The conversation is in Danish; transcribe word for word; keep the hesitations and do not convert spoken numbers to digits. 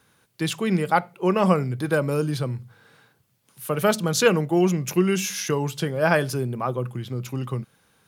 det er sgu egentlig ret underholdende, det der med ligesom, for det første, man ser nogle gode sådan trylleshows ting, og jeg har altid en meget godt kunne lide sådan noget tryllekunst.